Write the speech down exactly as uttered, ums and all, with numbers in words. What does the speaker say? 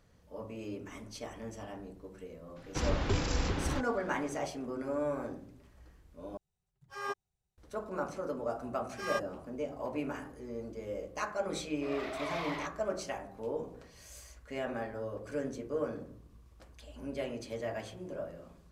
업이 많지 않은 사람이 있고 그래요. 그래서 선업을 많이 사신 분은 어, 조금만 풀어도 뭐가 금방 풀려요. 근데 업이 막 이제 닦아놓으시 조상님 닦아놓지 않고 그야말로 그런 집은 굉장히 제자가 힘들어요.